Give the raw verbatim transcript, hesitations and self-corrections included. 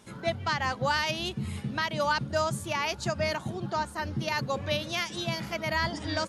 de Paraguay. Mario Abdo se ha hecho ver junto a Santiago Peña y en general los